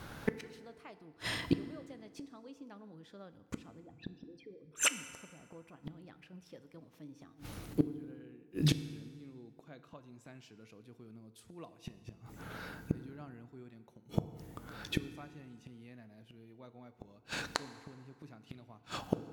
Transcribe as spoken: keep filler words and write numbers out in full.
支持的态度，有没有在那经常微信当中我会收到不少的养生帖，就我父母特别爱给我转那种养生帖子跟我分享。我觉得这个人进入快靠近三十的时候，就会有那种初老现象，也就让人会有点恐慌，就会发现以前爷爷奶奶是外公外婆跟我们说那些不想听的话。